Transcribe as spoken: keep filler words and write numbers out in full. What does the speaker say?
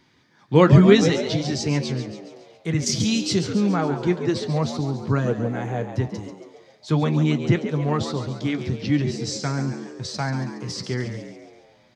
Lord, who is it? Jesus answered, it is he to whom I will give this morsel of bread when I have dipped it. So when he had dipped the morsel, he gave it to Judas, the son of Simon Iscariot.